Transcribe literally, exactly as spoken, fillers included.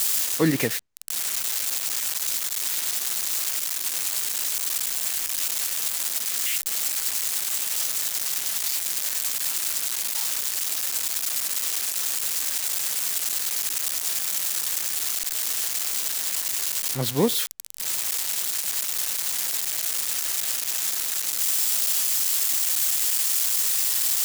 قول لي كيف. مظبوط.